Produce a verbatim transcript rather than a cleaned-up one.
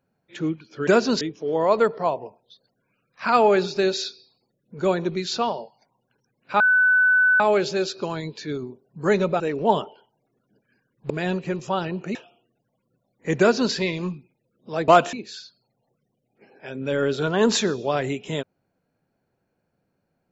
two, three, dozens, three, four other problems. How is this going to be solved? How, how is this going to bring about what they want? Man can find peace. It doesn't seem like peace. And there is an answer why he can't.